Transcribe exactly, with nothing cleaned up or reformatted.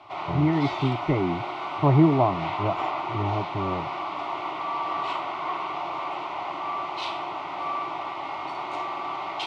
Here is to save. Voor heel lang, ja. Je had... Uh...